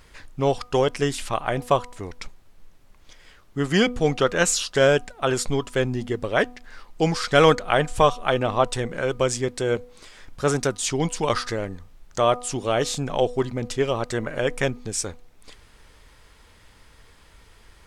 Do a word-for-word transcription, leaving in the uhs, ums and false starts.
noch deutlich vereinfacht wird. Reveal.js stellt alles Notwendige bereit, um schnell und einfach eine H T M L-basierte Präsentation zu erstellen. Dazu reichen auch rudimentäre H T M L-Kenntnisse.